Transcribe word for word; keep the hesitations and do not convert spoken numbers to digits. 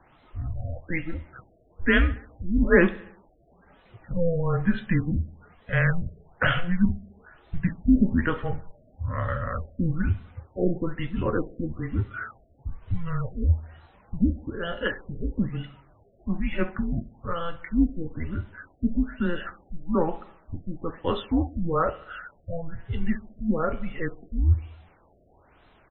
table, then we will uh, this table and we will declare the data from uh, table, Oracle table or S Q L table. Uh, this uh, S Q L table, so we have to uh, choose the table. This is the block. This is the first row. You are um, in this Q R we have to